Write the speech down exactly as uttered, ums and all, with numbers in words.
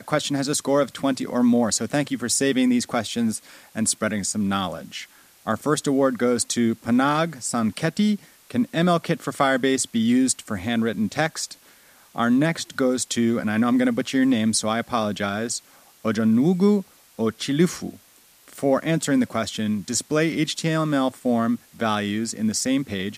question has a score of twenty or more, so thank you for saving these questions and spreading some knowledge. Our first award goes to Panag Sanketi. Can M L Kit for Firebase be used for handwritten text? Our next goes to, and I know I'm going to butcher your name, so I apologize, Ojanugu Ochilifu, for answering the question, display H T M L form values in the same page